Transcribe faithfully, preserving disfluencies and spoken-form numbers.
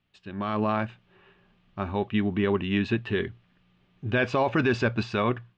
in my life. I hope you will be able to use it too. That's all for this episode.